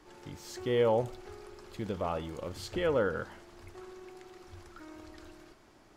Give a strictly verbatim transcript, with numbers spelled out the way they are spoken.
the scale to the value of scalar.